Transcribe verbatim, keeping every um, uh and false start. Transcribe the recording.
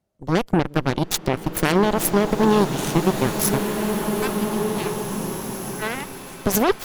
Блэкмор говорит, что официальное расследование еще ведется. Позвать?